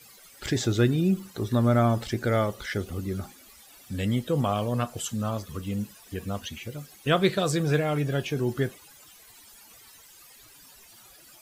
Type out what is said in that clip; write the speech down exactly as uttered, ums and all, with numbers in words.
Tři sezení, to znamená třikrát šest hodin. Není to málo na osmnáct hodin jedna příšera? Já vycházím z reálí drače jdou pět.